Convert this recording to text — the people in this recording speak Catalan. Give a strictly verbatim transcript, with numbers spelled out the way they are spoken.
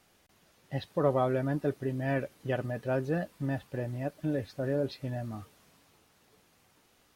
És probablement el primer llargmetratge més premiat en la història del cinema.